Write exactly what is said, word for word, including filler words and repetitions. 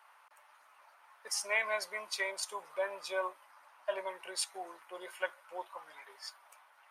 Its name has been changed to Ben Gil Elementary School to reflect both communities.